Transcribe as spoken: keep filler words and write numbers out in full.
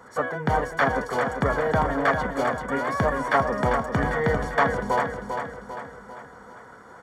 Something that is topical, rub it on and watch it go. Make yourself unstoppable, you're irresponsible.